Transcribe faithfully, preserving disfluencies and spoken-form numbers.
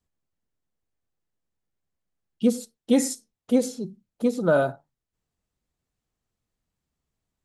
Kiss kiss kiss kiss là